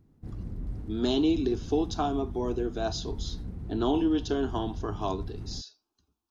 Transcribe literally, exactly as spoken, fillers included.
Many live full-time aboard their vessels, and only return home for holidays.